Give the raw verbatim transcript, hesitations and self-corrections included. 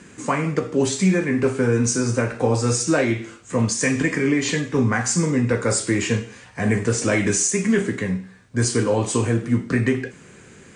Find the posterior interferences that cause a slide from centric relation to maximum intercuspation, and if the slide is significant, this will also help you predict